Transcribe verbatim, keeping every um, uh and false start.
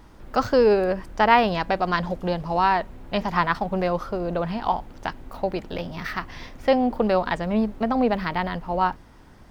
ก็คือจะได้อย่างเงี้ยไปประมาณหกเดือนเพราะว่าในสถานะของคุณเบลคือโดนให้ออกจากโควิดอะไรเงี้ยค่ะซึ่งคุณเบลอาจจะไม่ไม่ต้องมีปัญหาด้านนั้นเพราะว่า